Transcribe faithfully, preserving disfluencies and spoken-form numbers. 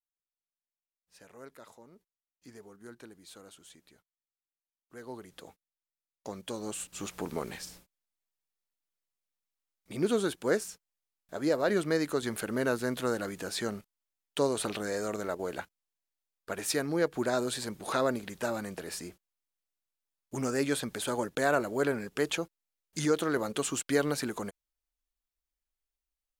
Cerró el cajón y devolvió el televisor a su sitio. Luego gritó, con todos sus pulmones. Minutos después, había varios médicos y enfermeras dentro de la habitación, todos alrededor de la abuela. Parecían muy apurados y se empujaban y gritaban entre sí. Uno de ellos empezó a golpear a la abuela en el pecho y otro levantó sus piernas y le conectó.